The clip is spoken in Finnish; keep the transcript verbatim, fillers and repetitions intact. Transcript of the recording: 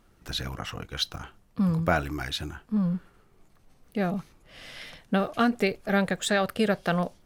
että seurasi oikeastaan mm. päällimmäisenä. Mm. Joo. No Antti Rönkä, kun sä oot kirjoittanut